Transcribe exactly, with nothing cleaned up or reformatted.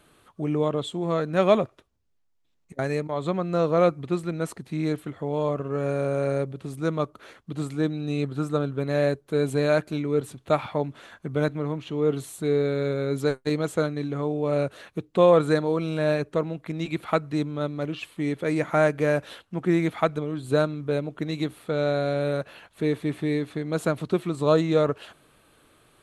واللي ورثوها انها غلط. يعني معظمها انها غلط، بتظلم ناس كتير في الحوار، آه، بتظلمك، بتظلمني، بتظلم البنات، آه، زي اكل الورث بتاعهم. البنات ملهمش ورث، آه، زي مثلا اللي هو الطار. زي ما قلنا الطار ممكن يجي في حد ما- ملوش في في اي حاجة، ممكن يجي في حد ملوش ذنب، ممكن يجي في آه، في في في, في مثلا في طفل صغير.